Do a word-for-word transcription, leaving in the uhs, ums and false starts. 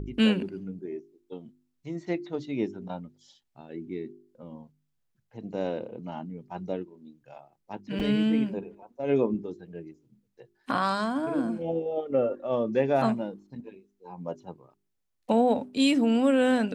있다 음. 그러는 거에서 좀 흰색 초식에서 나는 아 이게 어 팬다나 아니면 반달곰인가. 반 전에 흰색이 음. 들어가 반달곰도 생각했었는데. 아. 그러면은 어 내가 어. 하나 생각했어. 한번 맞춰봐. 어 이 동물은